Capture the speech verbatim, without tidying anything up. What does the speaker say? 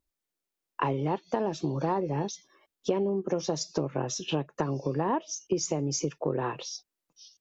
Al llarg de les muralles hi ha nombroses torres rectangulars i semicirculars.